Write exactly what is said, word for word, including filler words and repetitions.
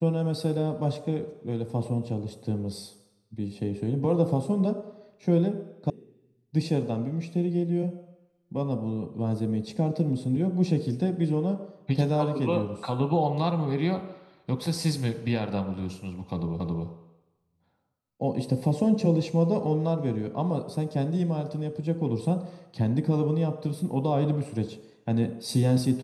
Sonra mesela başka böyle fason çalıştığımız bir şey söyleyeyim. Bu arada fason da şöyle, dışarıdan bir müşteri geliyor. Bana bu malzemeyi çıkartır mısın diyor. Bu şekilde biz ona Peki tedarik kalıbı, ediyoruz. Kalıbı onlar mı veriyor? Yoksa siz mi bir yerden buluyorsunuz bu kalıbı? kalıbı? O işte fason çalışmada onlar veriyor. Ama sen kendi imalatını yapacak olursan kendi kalıbını yaptırırsın. O da ayrı bir süreç. Hani C N C